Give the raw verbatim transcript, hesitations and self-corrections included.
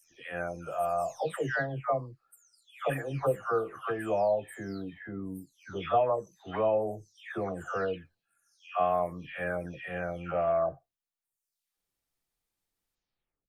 and uh, hopefully bring some some input for, for you all to to develop, grow, feel encouraged, um, and and uh,